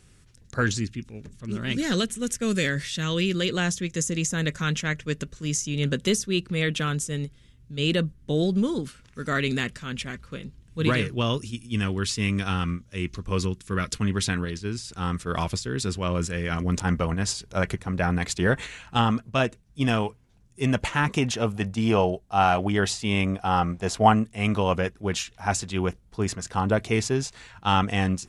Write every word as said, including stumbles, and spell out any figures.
purge these people from the ranks. Yeah, let's let's go there, shall we? Late last week, the city signed a contract with the police union, but this week, Mayor Johnson made a bold move regarding that contract, Quinn. What do you right. do? Well, he, you know, we're seeing um, a proposal for about twenty percent raises um, for officers, as well as a uh, one-time bonus that could come down next year. Um, but, you know, in the package of the deal, uh, we are seeing um, this one angle of it, which has to do with police misconduct cases. Um, and